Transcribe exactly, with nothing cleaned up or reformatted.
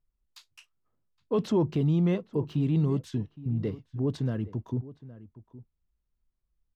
Otu oke n'ime oke iri na otu nde bụ otu narị puku.